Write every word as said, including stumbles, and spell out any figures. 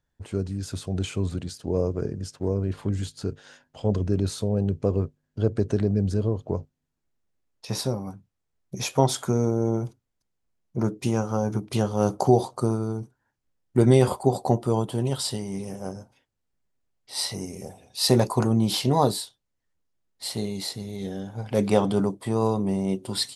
Tu as dit, ce sont des choses de l'histoire, et l'histoire, il faut juste prendre des leçons et ne pas re- répéter les mêmes erreurs, quoi. C'est ça, ouais. Et je pense que le pire, euh, le pire euh, cours que, le meilleur cours qu'on peut retenir, c'est, euh, c'est, euh, c'est la colonie chinoise. C'est, c'est, euh, la guerre de l'opium et tout ce